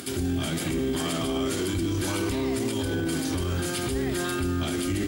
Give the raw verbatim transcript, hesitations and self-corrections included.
I keep my eyes wide open all the time. I keep